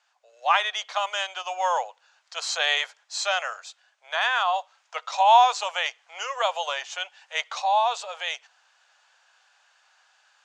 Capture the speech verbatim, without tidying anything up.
Why did he come into the world? To save sinners. Now, the cause of a new revelation, a cause of a